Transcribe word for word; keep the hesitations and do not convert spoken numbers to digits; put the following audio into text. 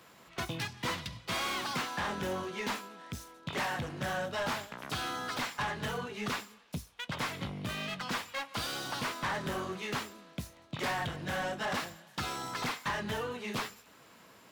I know you got another. I know you. I know you got another. I know you.